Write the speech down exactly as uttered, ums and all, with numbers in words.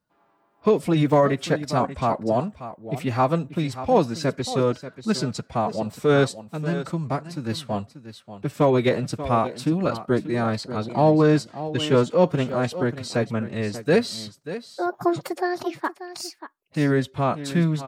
Hopefully you've already checked out part one. If you haven't, please pause this episode, listen to part one first, and then come back to this one. Before we get into part two, let's break the ice as always. The show's opening icebreaker segment is this. Welcome to Daddy Facts. Here is part two's